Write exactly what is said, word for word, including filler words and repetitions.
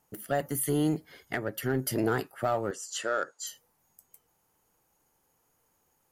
fled the scene and returned to Nightcrawler's church.